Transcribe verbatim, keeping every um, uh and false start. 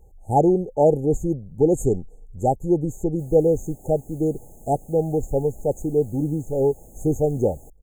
Harun or Rashid বলেছেন, জাতীয় বিশ্ববিদ্যালয়ের শিক্ষার্থীদের এক নম্বর সমস্যা ছিল দুর্বিষহ সেশন জট।